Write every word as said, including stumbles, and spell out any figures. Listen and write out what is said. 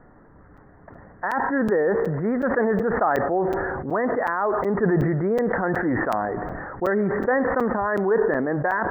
After this, Jesus and his disciples went out into the Judean countryside, where he spent some time with them and baptized